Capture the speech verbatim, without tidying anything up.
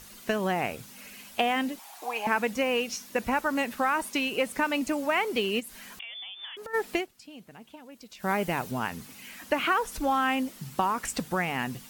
filet. And we have a date. The Peppermint Frosty is coming to Wendy's December fifteenth, and I can't wait to try that one. The House Wine Boxed Brand